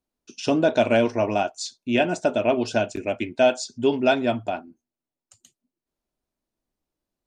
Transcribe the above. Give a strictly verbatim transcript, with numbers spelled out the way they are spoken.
Són de carreus reblats i han estat arrebossats i repintats d'un blanc llampant.